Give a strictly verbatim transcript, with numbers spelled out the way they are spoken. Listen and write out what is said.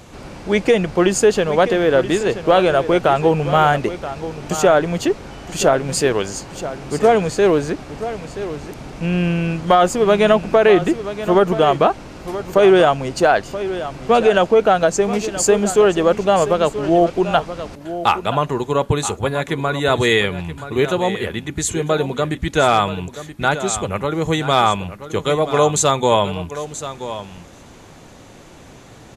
Weekend police station oba tebeera busy twagenda kwekanga onu Monday tukyali muki tukyali mu Serozi bwe twali mu Serozi basi bwe bagenda ku parade tuba tugamba fayiro yamu ekyali twagenda kwekanga same story gye batugamba paka ku Lwokuna. Agamba nti olukwe lwa poliisi okubanyako emmali yaabwe lwetabamu yali D P C w'Embale Mugambi Peter n'akyusibwa n'atwalibwa e Hoima kyokka bwe baggulawo omusango.